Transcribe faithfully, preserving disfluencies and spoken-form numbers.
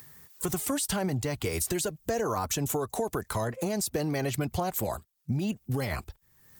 For the first time in decades, there's a better option for a corporate card and spend management platform. Meet Ramp.